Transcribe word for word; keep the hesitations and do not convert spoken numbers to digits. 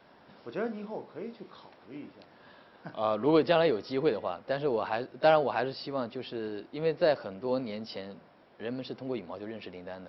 我觉得你以后可以去考虑一下。啊、呃，如果将来有机会的话，但是我还当然我还是希望，就是因为在很多年前，人们是通过羽毛球认识林丹的。